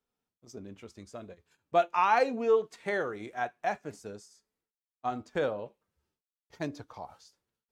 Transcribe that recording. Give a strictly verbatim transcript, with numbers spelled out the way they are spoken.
This is an interesting Sunday. But I will tarry at Ephesus until Pentecost.